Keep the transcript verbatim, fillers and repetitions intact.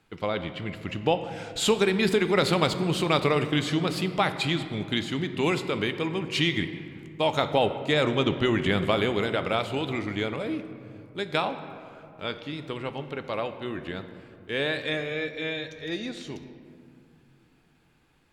Eu falar de time de futebol, sou gremista de coração, mas como sou natural de Criciúma, simpatizo com o Criciúma e torço também pelo meu Tigre. Toca qualquer uma do Pearl Jam. Valeu, grande abraço. Outro Juliano aí, legal. Aqui, então já vamos preparar o Pearl Jam. É, é, é, é isso.